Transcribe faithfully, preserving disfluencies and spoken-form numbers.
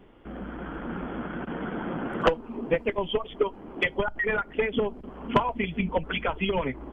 de este consorcio que pueda tener acceso fácil, sin complicaciones.